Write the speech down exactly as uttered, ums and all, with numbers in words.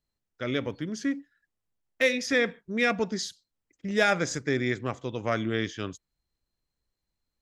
καλή αποτίμηση. Ε, είσαι μία από τις χιλιάδες εταιρείες με αυτό το valuation